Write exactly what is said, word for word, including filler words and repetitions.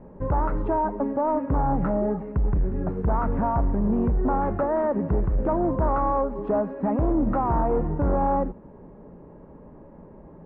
Foxtrot above my head, a sock hop beneath my bed, disco balls just hanging by a thread.